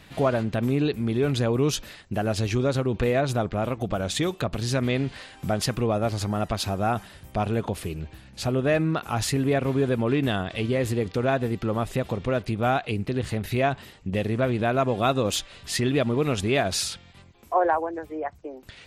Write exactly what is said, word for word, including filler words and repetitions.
quaranta mil milions d'euros de les ajudes europees del Pla de Recuperació, que precisament van ser aprovades la setmana passada per l'Ecofin. Saludem a Sílvia Rubio de Molina. Ella és directora de Diplomacia Corporativa e Inteligencia de Riva Vidal Abogados. Silvia, muy buenos días. Hola, buenos días. Sí.